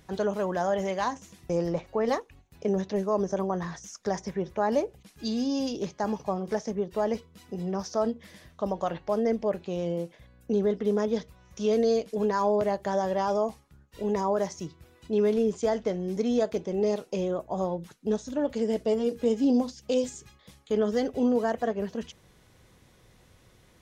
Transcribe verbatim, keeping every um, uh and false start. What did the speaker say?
tanto los reguladores de gas de la escuela. Nuestros hijos comenzaron con las clases virtuales y estamos con clases virtuales, no son como corresponden porque nivel primario tiene una hora cada grado, una hora sí. Nivel inicial tendría que tener, eh, o nosotros lo que pedimos es que nos den un lugar para que nuestros chicos